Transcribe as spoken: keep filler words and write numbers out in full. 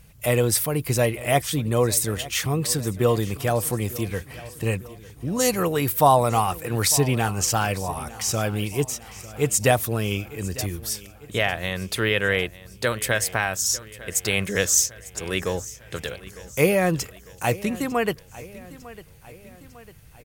And it was funny because I actually noticed there was chunks of the building, the California Theater, that had literally fallen off and were sitting on the sidewalk. So, I mean, it's it's definitely in the tubes. Yeah, and to reiterate, don't trespass. It's dangerous. It's illegal. Don't do it. And I think they might have...